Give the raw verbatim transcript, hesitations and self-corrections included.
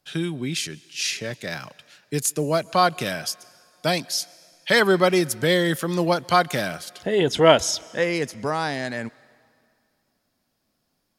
who we should check out. It's the What Podcast. Thanks. Hey, everybody, it's Barry from the What Podcast. Hey, it's Russ. Hey, it's Brian, and